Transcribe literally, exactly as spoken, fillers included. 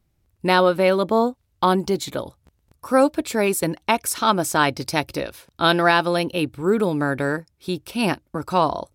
Now available on digital. Crowe portrays an ex-homicide detective unraveling a brutal murder he can't recall.